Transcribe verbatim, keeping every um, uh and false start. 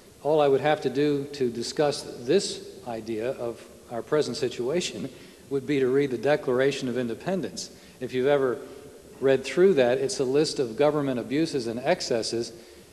All I would have to do to discuss this idea of our present situation would be to read the Declaration of Independence. If you've ever read through that, it's a list of government abuses and excesses